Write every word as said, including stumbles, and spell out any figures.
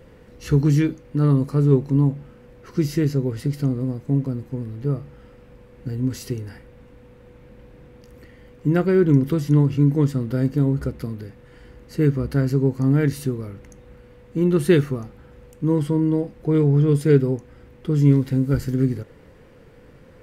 植樹などの数多くの福祉政策をしてきたのだが、今回のコロナでは何もしていない。田舎よりも都市の貧困者の唾液が大きかったので、政府は対策を考える必要がある。インド政府は農村の雇用保障制度を都市にも展開するべきだ。